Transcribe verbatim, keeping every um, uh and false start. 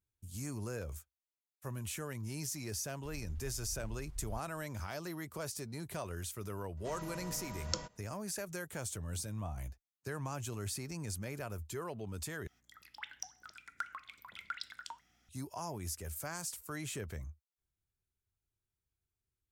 you live. From ensuring easy assembly and disassembly to honoring highly requested new colors for their award-winning seating, they always have their customers in mind. Their modular seating is made out of durable material. You always get fast, free shipping.